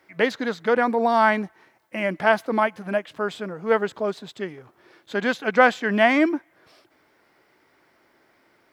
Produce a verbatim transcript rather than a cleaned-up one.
basically just go down the line and pass the mic to the next person or whoever's closest to you. So just address your name,